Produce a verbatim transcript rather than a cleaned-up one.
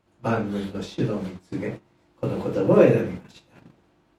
番組の主の見告げ、この言葉を選びました。